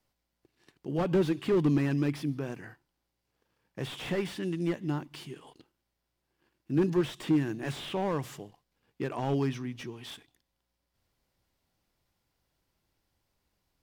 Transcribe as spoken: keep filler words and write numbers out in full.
But what doesn't kill the man makes him better. As chastened and yet not killed. And then verse ten, as sorrowful, yet always rejoicing.